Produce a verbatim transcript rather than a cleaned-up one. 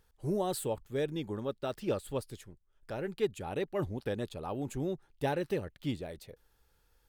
હું આ સોફ્ટવેરની ગુણવત્તાથી અસ્વસ્થ છું કારણ કે જ્યારે પણ હું તેને ચલાવું છું, ત્યારે તે અટકી જાય છે.